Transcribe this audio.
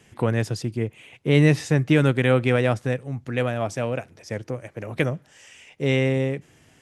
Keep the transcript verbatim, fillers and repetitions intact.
con eso, así que en ese sentido no creo que vayamos a tener un problema demasiado grande, ¿cierto? Esperemos que no. Eh,